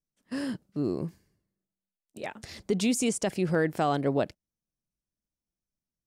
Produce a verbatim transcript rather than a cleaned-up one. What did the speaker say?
Ooh. Yeah. The juiciest stuff you heard fell under what